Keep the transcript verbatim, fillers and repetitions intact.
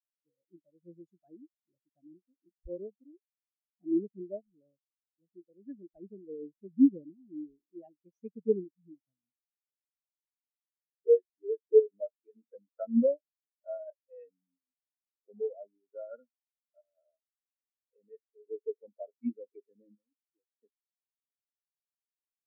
intereses de su país, lógicamente, y por otro, también defender los, los intereses del país donde usted vive, ¿no? Y, y al que sé que tiene muchísimo cariño. Pues yo estoy más bien pensando uh, en cómo ayudar uh, en este reto compartido que tenemos, que